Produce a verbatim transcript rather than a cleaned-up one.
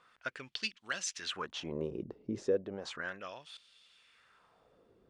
A complete rest is what you need, he said to Miss Randolph.